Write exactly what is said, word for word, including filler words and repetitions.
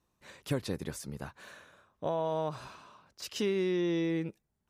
결제해드렸습니다. 어, 치킨